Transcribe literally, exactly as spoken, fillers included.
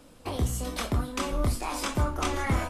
Dice que hoy me gusta un poco más.